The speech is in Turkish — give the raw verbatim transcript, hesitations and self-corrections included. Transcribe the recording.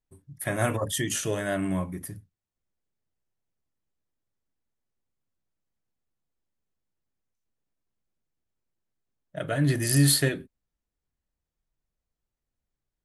Fenerbahçe üçlü oynar muhabbeti. Ya bence dizilirse